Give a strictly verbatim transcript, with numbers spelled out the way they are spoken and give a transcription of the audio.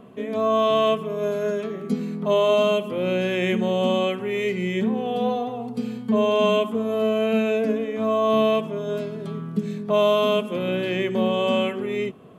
Ave, Ave Maria, Ave, Ave, Ave Maria.